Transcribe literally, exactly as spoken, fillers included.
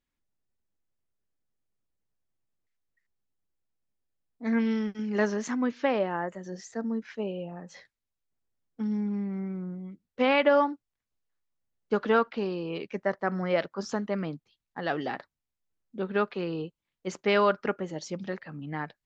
Mm, las dos están muy feas, las dos están muy feas. Mm, pero yo creo que, que tartamudear constantemente al hablar. Yo creo que es peor tropezar siempre al caminar.